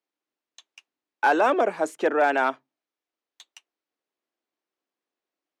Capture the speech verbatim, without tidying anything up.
Alamar hasken rana